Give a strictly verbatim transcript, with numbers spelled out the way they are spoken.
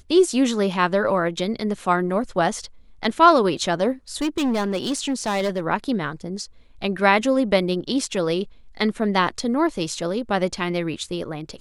These usually have their origin in the far northwest and follow each other, sweeping down the eastern side of the Rocky Mountains and gradually bending easterly and from that to northeasterly by the time they reach the Atlantic.